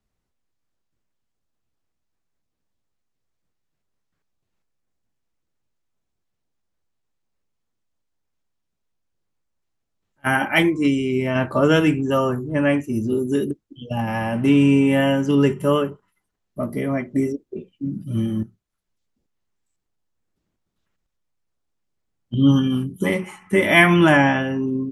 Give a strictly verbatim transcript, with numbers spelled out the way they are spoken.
À, anh thì à, có gia đình rồi nên anh chỉ dự dự định là đi à, du lịch thôi, có kế hoạch đi du lịch. Ừ. Ừ. Thế, thế em là